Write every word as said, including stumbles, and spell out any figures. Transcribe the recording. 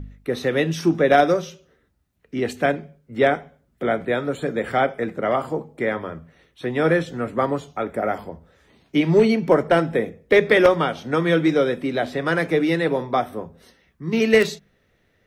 que se ven superados y están ya planteándose dejar el trabajo que aman. Señores, nos vamos al carajo. Y muy importante, Pepe Lomas, no me olvido de ti, la semana que viene bombazo. Miles